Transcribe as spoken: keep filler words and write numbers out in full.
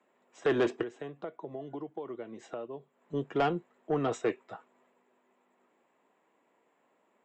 Se les presenta como un grupo organizado, un clan, una secta.